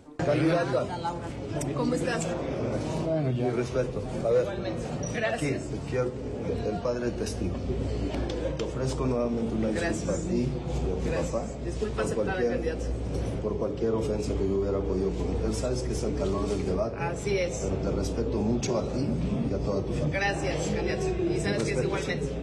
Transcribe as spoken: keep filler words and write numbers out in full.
Candidata. ¿Cómo estás? Bueno, ya. Mi respeto. A ver. Igualmente. Gracias. Aquí, quiero el padre testigo. Te ofrezco nuevamente una disculpa a ti y a tu Gracias. papá. Disculpa aceptada, candidato. Por cualquier ofensa que yo hubiera podido cometer. Sabes que es el calor del debate. Así es. Pero te respeto mucho a ti y a toda tu familia. Gracias, candidato. Y sabes que es igualmente.